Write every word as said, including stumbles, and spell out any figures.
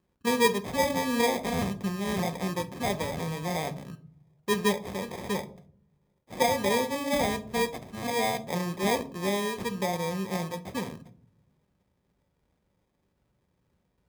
He will determine their own command under tether and event. Begin six. Say those in there take head and great raise the bedding and the tent.